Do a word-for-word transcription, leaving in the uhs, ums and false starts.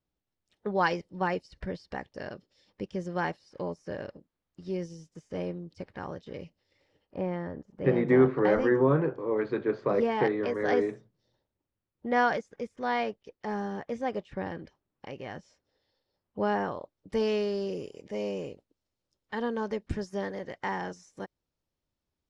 wife, wife's perspective, because wives also uses the same technology. And they Can you do it for I everyone, think, or is it just like, yeah, say you're it's, married? It's, no, it's it's like uh, it's like a trend, I guess. Well, they they I don't know, they present it as like